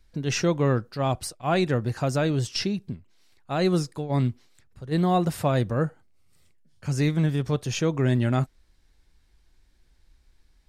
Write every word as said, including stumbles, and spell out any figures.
the sugar drops either, because I was cheating. I was going, put in all the fibre, because even if you put the sugar in, you're not